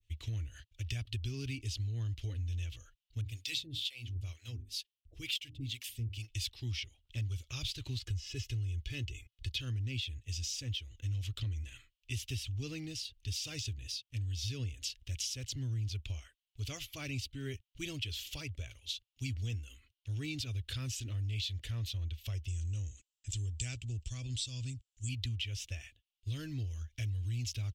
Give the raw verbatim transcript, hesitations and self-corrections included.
Corner, adaptability is more important than ever. When conditions change without notice, quick strategic thinking is crucial, and with obstacles consistently impending, determination is essential in overcoming them. It's this willingness, decisiveness, and resilience that sets Marines apart. With our fighting spirit, we don't just fight battles, we win them. Marines are the constant our nation counts on to fight the unknown, and through adaptable problem solving, we do just that. Learn more at marines dot